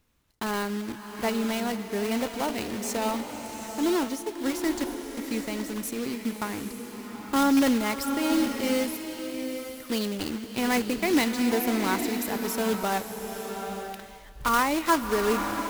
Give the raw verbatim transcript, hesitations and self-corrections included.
um, that you may like really end up loving. So, I don't know, just like research a, a few things and see what you can find. Um, the next thing is cleaning. And I think I mentioned this in last week's episode, but I have really